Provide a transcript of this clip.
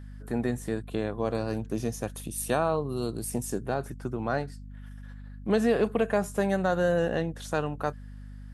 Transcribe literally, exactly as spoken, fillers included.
a tendência que é agora a inteligência artificial, a, a ciência de dados e tudo mais. Mas eu, eu, por acaso tenho andado a, a interessar um bocado